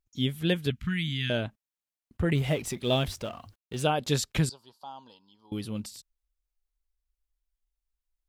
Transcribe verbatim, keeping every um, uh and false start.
you've lived a pretty, uh, pretty hectic lifestyle. Is that just because of your family and you've always wanted to?